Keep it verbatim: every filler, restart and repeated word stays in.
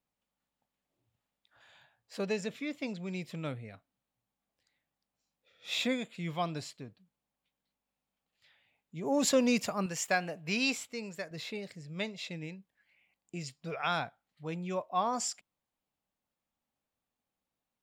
So there's a few things we need to know here. Shirk, you've understood. You also need to understand that these things that the Shaykh is mentioning is dua. When you're asked